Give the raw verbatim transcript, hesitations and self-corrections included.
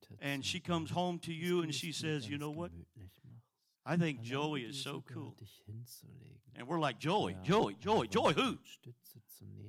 And she comes home to you and she says, you know what? I think Joey is so cool. And we're like, Joey, Joey, Joey, Joey who?